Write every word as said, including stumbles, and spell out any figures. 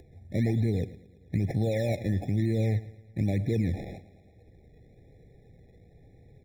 and they do it. And it's raw, and it's real, and my goodness.